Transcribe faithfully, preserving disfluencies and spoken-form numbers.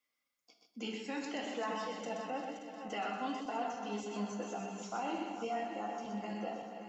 Die fünfte flache Treppe der Rundfahrt wies insgesamt zwei Wehrplattenwände.